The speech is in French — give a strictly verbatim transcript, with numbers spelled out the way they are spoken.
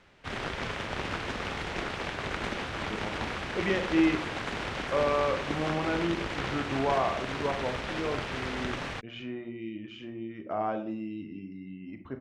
Eh bien, et euh, mon, mon ami, je dois, je dois partir. J'ai, j'ai, j'ai à aller préparer.